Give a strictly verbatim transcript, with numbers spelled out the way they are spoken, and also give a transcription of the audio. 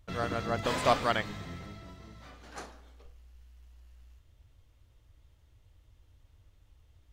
Run, run, run. Don't stop running.